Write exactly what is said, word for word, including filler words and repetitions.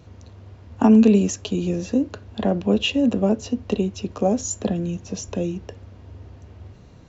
английский язык рабочая двадцать третий класс страница стоит